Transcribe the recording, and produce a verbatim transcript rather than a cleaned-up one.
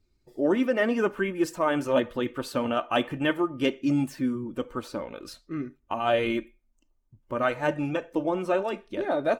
or even any of the previous times that I played Persona, I could never get into the Personas. Mm. I... But I hadn't met the ones I liked yet. Yeah, that